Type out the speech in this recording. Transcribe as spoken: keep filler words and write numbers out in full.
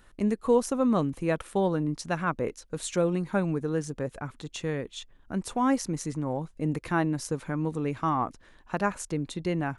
In the course of a month he had fallen into the habit of strolling home with Elizabeth after church, and twice Missus North, in the kindness of her motherly heart, had asked him to dinner.